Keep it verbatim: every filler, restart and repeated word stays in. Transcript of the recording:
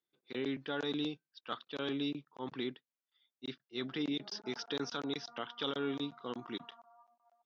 hereditarily structurally complete if every its extension is structurally complete.